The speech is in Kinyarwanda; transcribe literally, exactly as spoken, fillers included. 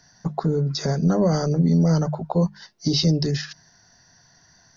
kuyobya n'abantu b'Imana kuko yihinduye ishusho y'Imana.